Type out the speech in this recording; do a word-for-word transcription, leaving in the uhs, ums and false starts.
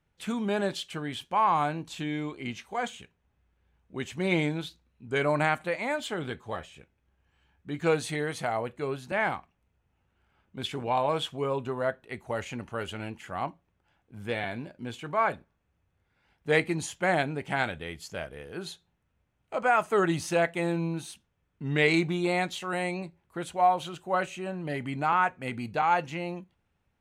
two minutes to respond to each question, which means they don't have to answer the question, because here's how it goes down. Mister Wallace will direct a question to President Trump, then Mister Biden. They can spend, the candidates that is, about thirty seconds maybe answering Chris Wallace's question, maybe not, maybe dodging.